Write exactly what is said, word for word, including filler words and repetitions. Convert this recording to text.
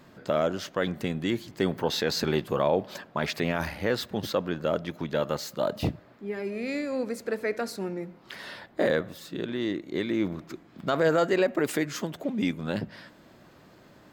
para entender que tem um processo eleitoral, mas tem a responsabilidade de cuidar da cidade. E aí o vice-prefeito assume? É, ele, ele, na verdade ele é prefeito junto comigo, né?